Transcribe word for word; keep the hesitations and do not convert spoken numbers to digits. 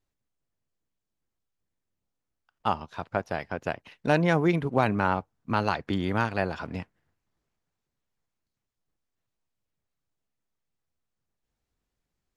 อ๋อครับเข้าใจเข้าใจแล้วเนี่ยวิ่งทุกวันมามาหลายปีมากเลยเหรอครับเนี่ย